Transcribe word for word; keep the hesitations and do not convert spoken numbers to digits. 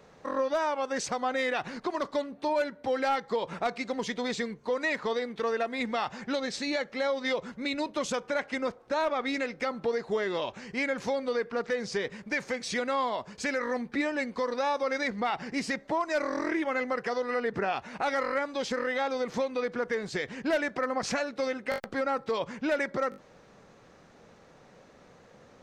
rodaba de esa manera, como nos contó el polaco, aquí como si tuviese un conejo dentro de la misma. Lo decía Claudio minutos atrás que no estaba bien el campo de juego. Y en el fondo de Platense defeccionó, se le rompió el encordado a Ledesma y se pone arriba en el marcador de la Lepra, agarrando ese regalo del fondo de Platense. La Lepra lo más alto del campeonato, la Lepra